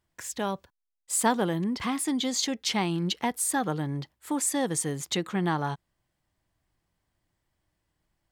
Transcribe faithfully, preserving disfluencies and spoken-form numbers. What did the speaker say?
Stop. Sutherland. Passengers should change at Sutherland for services to Cronulla.